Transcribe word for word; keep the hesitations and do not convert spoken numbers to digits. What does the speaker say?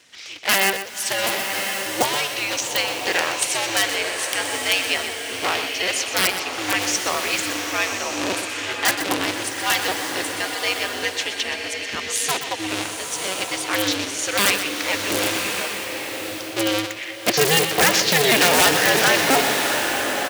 Uh, so, why do you say there are so many Scandinavian writers writing crime stories and crime novels, and why, why the, the Scandinavian literature has become so popular that it is actually thriving everywhere? It's a good question, you know, and, and I hope